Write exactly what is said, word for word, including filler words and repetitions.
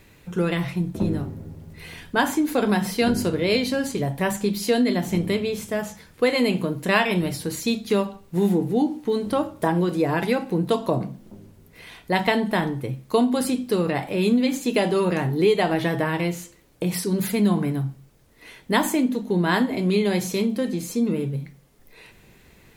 folclore argentino. Más información sobre ellos y la transcripción de las entrevistas pueden encontrar en nuestro sitio w w w punto tango diario punto com. La cantante, compositora e investigadora Leda Valladares es un fenómeno. Nace en Tucumán en mil novecientos diecinueve.